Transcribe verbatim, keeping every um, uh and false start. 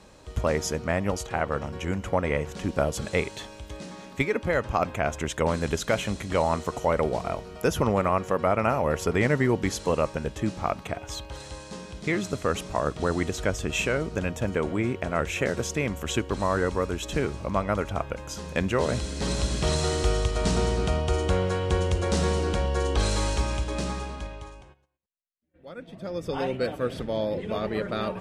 place in Manuel's Tavern on June twenty-eighth, two thousand eight. If you get a pair of podcasters going, the discussion can go on for quite a while. This one went on for about an hour, so the interview will be split up into two podcasts. Here's the first part, where we discuss his show, the Nintendo Wii, and our shared esteem for Super Mario Bros. two, among other topics. Enjoy! Why don't you tell us a little bit, first of all, Bobby, about